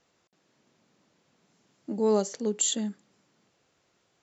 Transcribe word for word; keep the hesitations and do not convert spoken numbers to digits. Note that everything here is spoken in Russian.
голос лучшее